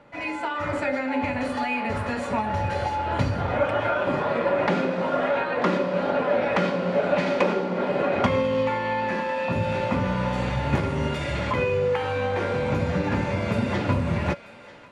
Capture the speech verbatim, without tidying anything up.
These songs are gonna get us laid. It's this one.